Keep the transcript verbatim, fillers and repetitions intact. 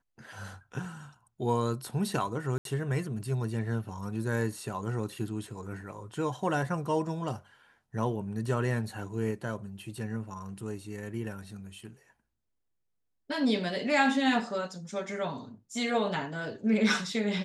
我从小的时候其实没怎么进过健身房，就在小的时候踢足球的时候，只有后来上高中了，然后我们的教练才会带我们去健身房做一些力量性的训练。那你们的力量训练和怎么说这种肌肉男的力量训练